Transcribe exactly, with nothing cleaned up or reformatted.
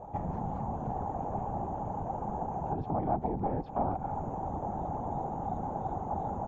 This might not be a bad spot.